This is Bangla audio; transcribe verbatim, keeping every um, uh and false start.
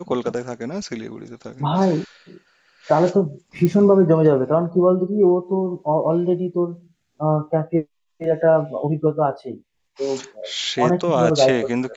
কলকাতায় থাকে না, শিলিগুড়িতে থাকে। ভাই তাহলে তো ভীষণ ভাবে জমে যাবে, কারণ কি বলতো কি, ও তো অলরেডি তোর ক্যাফে একটা অভিজ্ঞতা আছেই তো, সে অনেক তো কিছু ভাবে আছে, গাইড কিন্তু করতে